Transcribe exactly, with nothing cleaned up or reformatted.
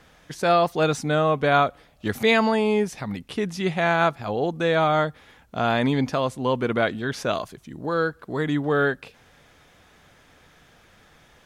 yourself. Let us know about your families, how many kids you have, how old they are, uh, and even tell us a little bit about yourself. If you work, where do you work?